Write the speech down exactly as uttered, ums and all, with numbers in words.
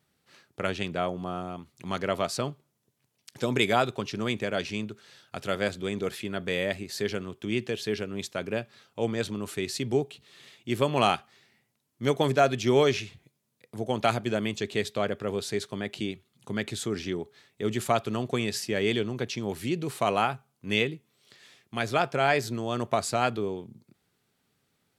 para agendar uma, uma gravação. Então, obrigado, continue interagindo através do Endorfina B R, seja no Twitter, seja no Instagram ou mesmo no Facebook. E vamos lá. Meu convidado de hoje, vou contar rapidamente aqui a história para vocês, como é que, como é que surgiu. Eu, de fato, não conhecia ele, eu nunca tinha ouvido falar nele, mas lá atrás, no ano passado,